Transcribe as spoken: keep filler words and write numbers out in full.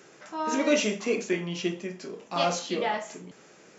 it's because she takes the initiative to ask you out to meet